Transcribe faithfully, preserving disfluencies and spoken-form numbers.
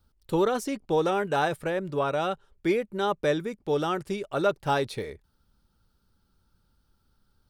Thoracic પોલાણ diaphragm દ્વારા પેટના pelvic પોલાણથી અલગ થાય છે.